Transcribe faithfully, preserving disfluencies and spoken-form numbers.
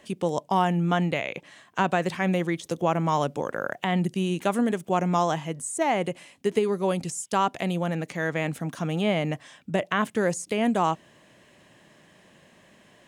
people on Monday uh, by the time they reached the Guatemala border. And the government of Guatemala had said that they were going to stop anyone in the caravan from coming in. But after a standoff,